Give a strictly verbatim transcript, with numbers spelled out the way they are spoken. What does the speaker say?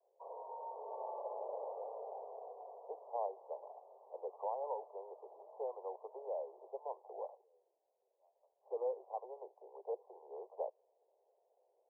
It's high summer, and the trial opening of the new terminal for B A is a month away. Scilla is having a meeting with her senior exec.